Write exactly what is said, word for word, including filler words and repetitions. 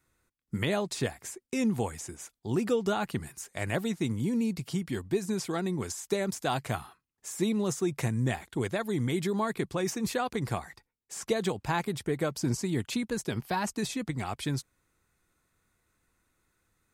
Mail checks, invoices, legal documents, and everything you need to keep your business running with Stamps dot com. Seamlessly connect with every major marketplace and shopping cart. Schedule package pickups and see your cheapest and fastest shipping options.